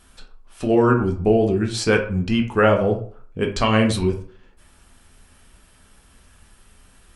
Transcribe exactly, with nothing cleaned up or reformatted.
floored with boulders set in deep gravel, at times with